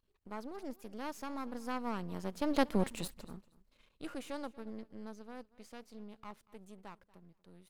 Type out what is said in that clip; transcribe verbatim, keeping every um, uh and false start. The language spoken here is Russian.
возможности для самообразования, а затем для творчества. Их еще напом... называют писателями-автодидактами, то есть